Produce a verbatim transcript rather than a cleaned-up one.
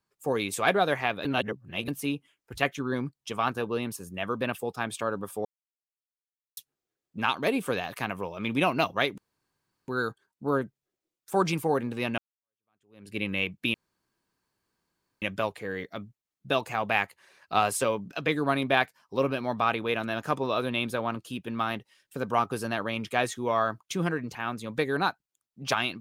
for you. So I'd rather have another vacancy, protect your room. Javonte Williams has never been a full-time starter before. Not ready for that kind of role. I mean, we don't know, right? We're we're forging forward into the unknown. Javonte Williams getting a being a bell carrier, a bell cow back. Uh, so a bigger running back, a little bit more body weight on them. A couple of other names I want to keep in mind for the Broncos in that range, guys who are two hundred pounds, you know, bigger, not giant